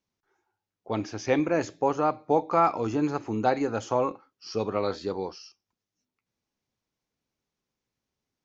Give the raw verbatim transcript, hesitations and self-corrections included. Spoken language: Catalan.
Quan se sembra es posa poca o gens de fondària de sòl sobre les llavors.